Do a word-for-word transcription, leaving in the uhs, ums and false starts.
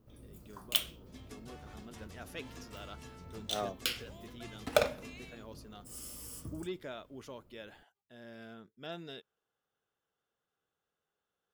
gubbar och gummor kan använda en effekt sådär runt ja. trettio-tiden. Det kan ju ha sina olika orsaker. Eh, men